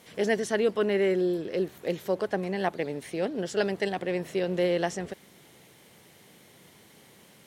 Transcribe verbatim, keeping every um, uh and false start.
Es necesario poner el, el, el foco también en la prevención, no solamente en la prevención de las enfermedades.